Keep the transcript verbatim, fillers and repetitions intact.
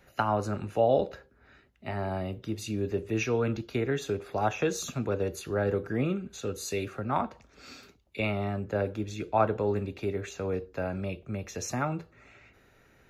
thousand volt. And it gives you the visual indicator, so it flashes whether it's red or green, so it's safe or not. And uh, gives you audible indicator, so it uh, make, makes a sound.